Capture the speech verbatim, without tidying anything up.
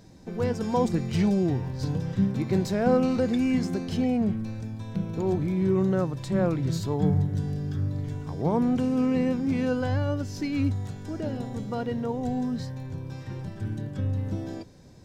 Wears a most of jewels. You can tell that he's the king, though he'll never tell you so. I wonder if he'll ever see what everybody knows.